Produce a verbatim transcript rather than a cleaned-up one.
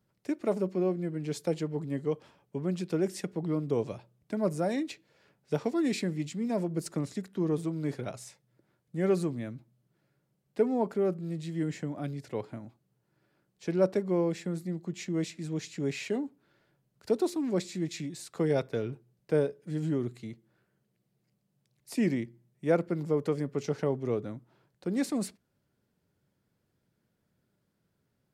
Ty prawdopodobnie będziesz stać obok niego, bo będzie to lekcja poglądowa. Temat zajęć? Zachowanie się Wiedźmina wobec konfliktu rozumnych ras. Nie rozumiem. Temu akurat nie dziwię się ani trochę. Czy dlatego się z nim kłóciłeś i złościłeś się? Kto to są właściwie ci skojatel, te wiewiórki? Ciri. Jarpen gwałtownie poczochrał brodę. To nie są... Sp-